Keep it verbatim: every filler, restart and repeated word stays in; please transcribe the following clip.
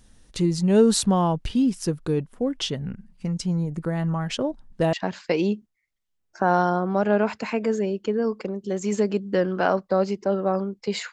'Tis no small piece of good fortune, continued the Grand Marshal, that مش عارفة ايه. فمرة رحت حاجة زي كده وكانت لذيذة جدا بقى، وبتقعدي طبعا تشوي